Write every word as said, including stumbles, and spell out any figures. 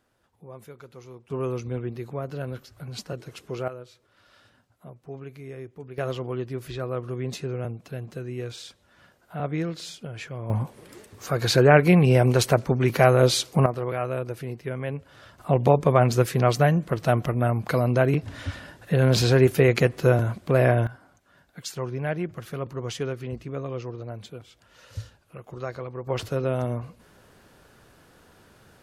Ho vam fer el catorze d'octubre de dos mil vint-i-quatre, han, han estat exposades al públic i publicades al butlletí oficial de la província durant trenta dies hàbils. Això fa que s'allarguin i hem d'estar publicades una altra vegada definitivament al B O P abans de finals d'any. Per tant, per anar amb calendari era necessari fer aquest ple extraordinari per fer l'aprovació definitiva de les ordenances. Recordar que la proposta de